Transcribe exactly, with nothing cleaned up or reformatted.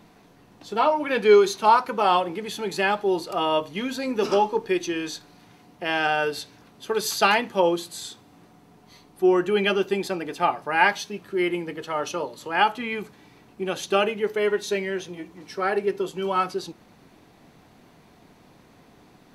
So now what we're going to do is talk about and give you some examples of using the vocal pitches as sort of signposts for doing other things on the guitar, for actually creating the guitar solo. So after you've you know, studied your favorite singers and you, you try to get those nuances and